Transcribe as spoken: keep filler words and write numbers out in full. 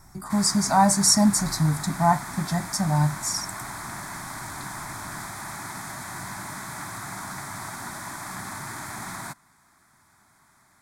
because his eyes are sensitive to bright projector lights.